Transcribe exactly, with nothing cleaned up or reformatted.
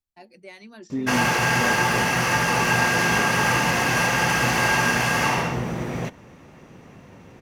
de Animal Print. Sí.